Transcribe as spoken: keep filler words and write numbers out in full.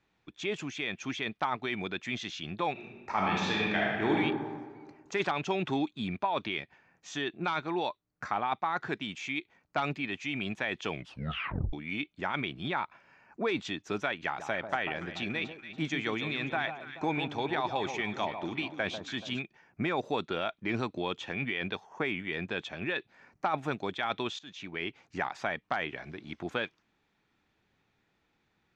接触线出现大规模的军事行动，他们深感忧虑。这场冲突引爆点是纳戈洛卡拉巴克地区，当地的居民在种族属于亚美尼亚，位置则在亚塞拜然的境内。一九九零年代公民投票后宣告独立，但是至今没有获得联合国成员的会员的承认，大部分国家都视其为亚塞拜然的一部分。